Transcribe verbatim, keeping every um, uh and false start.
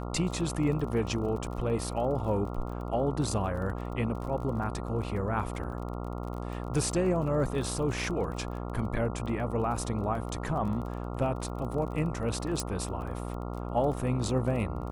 teaches the individual to place all hope, all desire in a problematical hereafter. The stay on earth is so short compared to the everlasting life to come that of what interest is this life? All things are vain.